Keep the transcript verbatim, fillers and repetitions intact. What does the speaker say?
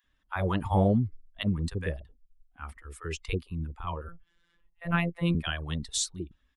I went home and went to bed after first taking the powder, and I think I went to sleep.